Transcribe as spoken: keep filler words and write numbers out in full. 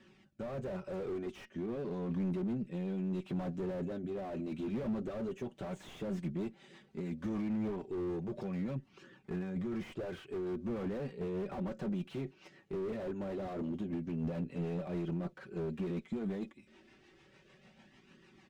daha da e, öne çıkıyor. O, gündemin e, önündeki maddelerden biri haline geliyor ama daha da çok tartışacağız gibi e, görünüyor e, bu konuyu. E, görüşler e, böyle e, ama tabii ki e, elma ile armudu birbirinden e, ayırmak e, gerekiyor ve